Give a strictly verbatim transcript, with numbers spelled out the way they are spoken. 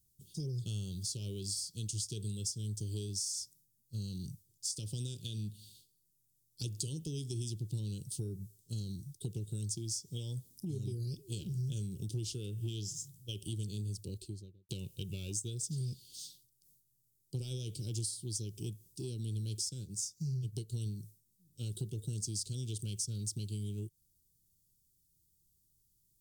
Totally. Um, so I was interested in listening to his um, stuff on that, and I don't believe that he's a proponent for um, cryptocurrencies at all. You would um, be right. Yeah, mm-hmm. And I'm pretty sure he was like, even in his book, he was like, I don't advise this. Right. But I like, I just was like, it. I mean, it makes sense. Mm-hmm. Like Bitcoin, uh, cryptocurrencies kind of just make sense, making you